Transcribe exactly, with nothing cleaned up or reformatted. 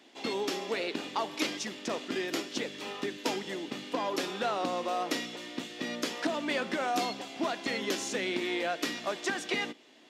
Go away, I'll get you, tough little chick, before you fall in love. Come here, girl, what do you say? Or just get